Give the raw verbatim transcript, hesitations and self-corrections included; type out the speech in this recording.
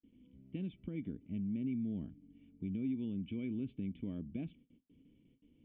Dennis Prager, and many more. We know you will enjoy listening to our best